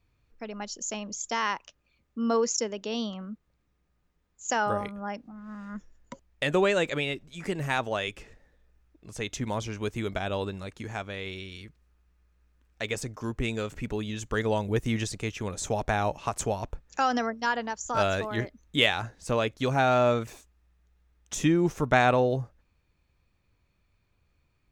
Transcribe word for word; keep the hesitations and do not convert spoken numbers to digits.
pretty much the same stack most of the game. So right. I'm like, mm. And the way, like, I mean, it, you can have, like, let's say two monsters with you in battle, then, like, you have a, I guess, a grouping of people you just bring along with you just in case you want to swap out, hot swap. Oh, and there were not enough slots uh, for it. Yeah. So, like, you'll have two for battle,